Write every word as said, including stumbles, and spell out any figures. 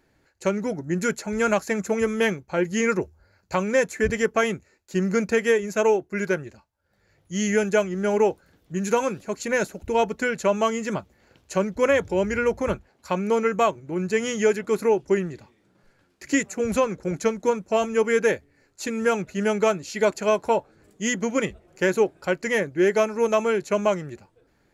전국민주청년학생총연맹 발기인으로 당내 최대 계파인 김근택의 인사로 분류됩니다. 이 위원장 임명으로 민주당은 혁신의 속도가 붙을 전망이지만 전권의 범위를 놓고는 갑론을박 논쟁이 이어질 것으로 보입니다. 특히 총선 공천권 포함 여부에 대해 친명 비명 간 시각차가 커 이 부분이 계속 갈등의 뇌관으로 남을 전망입니다.